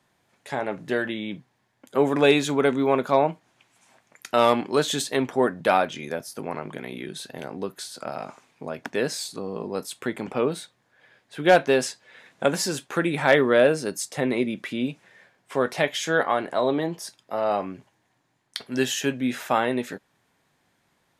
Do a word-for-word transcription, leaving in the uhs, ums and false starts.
kind of dirty overlays or whatever you want to call them. Um, let's just import Dodgy. That's the one I'm going to use, and it looks uh, like this. So let's pre-compose. So we got this. Now this is pretty high res. It's ten eighty p. For a texture on Element, um, this should be fine if you're